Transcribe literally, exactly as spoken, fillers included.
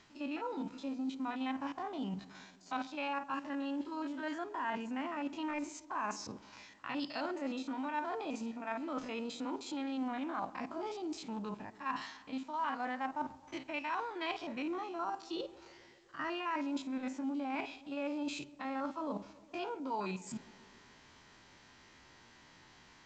Queria um, porque a gente mora em apartamento. Só que é apartamento de dois andares, né? Aí tem mais espaço. Aí antes a gente não morava nesse, a gente morava em outro, aí a gente não tinha nenhum animal. Aí quando a gente mudou pra cá, a gente falou, ah, agora dá pra pegar um, né, que é bem maior aqui. Aí a gente viu essa mulher e a gente, aí ela falou, tem dois.